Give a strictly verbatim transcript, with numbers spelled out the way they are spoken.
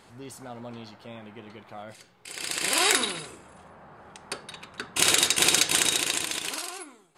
the least amount of money as you can to get a good car.